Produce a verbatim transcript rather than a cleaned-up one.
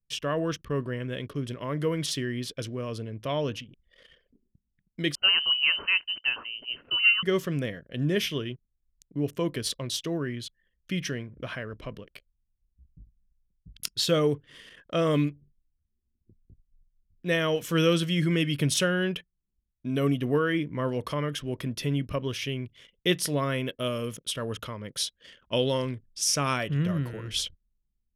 Star Wars program that includes an ongoing series as well as an anthology. Mix- go from there. Initially, we will focus on stories featuring the High Republic. So, um, now, for those of you who may be concerned, no need to worry. Marvel Comics will continue publishing its line of Star Wars comics alongside mm. Dark Horse.